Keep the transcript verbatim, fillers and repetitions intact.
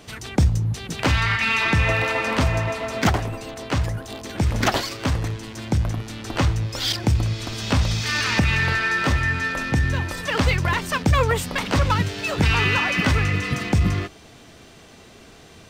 Respect for my beautiful library.